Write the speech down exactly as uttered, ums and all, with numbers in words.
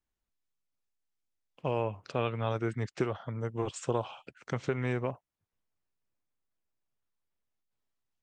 اه، اتفرجنا على ديزني كتير واحنا بنكبر الصراحة. كان فيلم ايه بقى؟